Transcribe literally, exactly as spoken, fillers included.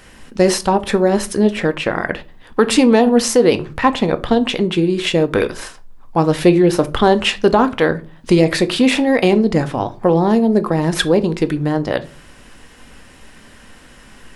They stopped to rest in a churchyard, where two men were sitting, patching a Punch and Judy show booth, while the figures of Punch, the doctor, the executioner, and the devil were lying on the grass waiting to be mended.